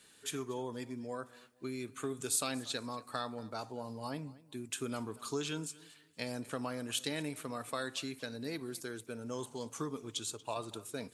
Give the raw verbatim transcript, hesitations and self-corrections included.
two ago or maybe more, we approved the signage at Mount Carmel and Babylon line due to a number of collisions. And from my understanding from our fire chief and the neighbors, there's been a noticeable improvement, which is a positive thing.